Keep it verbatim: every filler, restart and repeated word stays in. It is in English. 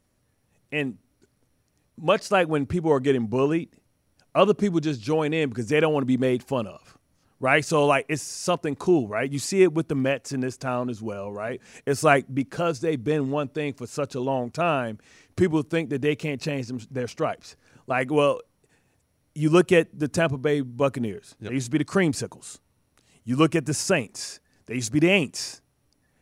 And much like when people are getting bullied, other people just join in because they don't want to be made fun of, right? So, like, it's something cool, right? You see it with the Mets in this town as well, right? It's like because they've been one thing for such a long time, people think that they can't change them, their stripes. Like, well, you look at the Tampa Bay Buccaneers. Yep. They used to be the Creamsicles. You look at the Saints. They used to be the Aints.